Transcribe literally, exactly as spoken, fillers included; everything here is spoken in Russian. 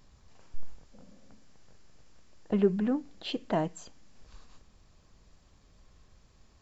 люблю читать